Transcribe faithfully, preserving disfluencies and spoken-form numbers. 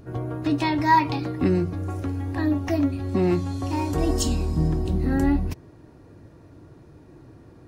Bitter garden. Mm. Pumpkin. Mm. Cabbage. Uh,